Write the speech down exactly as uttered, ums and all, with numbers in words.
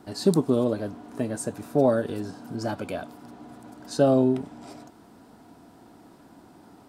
And Super Glue, like I think I said before, is Zap-A-Gap. So